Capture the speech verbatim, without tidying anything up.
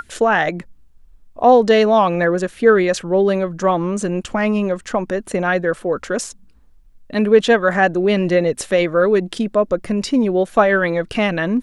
flag. All day long there was a furious rolling of drums and twanging of trumpets in either fortress, and whichever had the wind in its favor would keep up a continual firing of cannon,